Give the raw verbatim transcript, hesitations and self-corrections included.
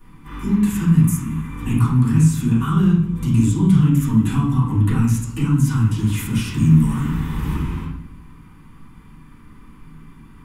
Und vernetzen. Ein Kongress für alle, die Gesundheit von Körper und Geist ganzheitlich verstehen wollen.